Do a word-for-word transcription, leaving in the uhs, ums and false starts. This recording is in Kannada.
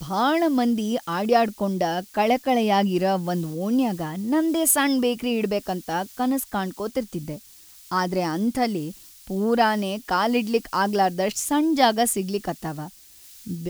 ಭಾಳ ಮಂದಿ ಅಡ್ಯಾಡ್ಕೊಂಡ ಕಳೆಕಳೆಯಾಗಿರ ಒಂದ್ ಓಣ್ಯಾಗ ನಮ್ದೇ ಸಣ್ ಬೇಕರಿ ಇಡ್ಬೇಕಂತ ಕನಸ್ ಕಾಣ್ಕೋತಿರ್ತಿದ್ದೆ, ಆದ್ರೆ ಅಂಥಲ್ಲಿ ಪೂರಾನೇ ಕಾಲಿಡ್ಲಿಕ್ ಆಗ್ಲಾರ್ದಷ್ಟ್ ಸಣ್ ಜಾಗ ಸಿಗ್ಲಿಕತ್ತಾವ.